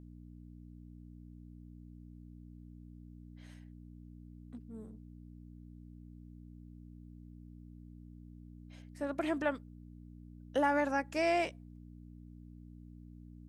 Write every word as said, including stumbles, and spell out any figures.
Ujú. O sea, por ejemplo, la verdad que